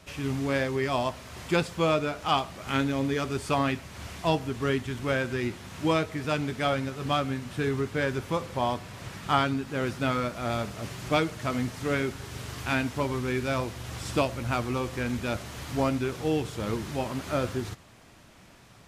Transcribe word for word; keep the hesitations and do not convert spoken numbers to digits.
Where we are, just further up and on the other side of the bridge is where the work is undergoing at the moment to repair the footpath, and there is now a, a, a boat coming through, and probably they'll stop and have a look and uh, wonder also what on earth is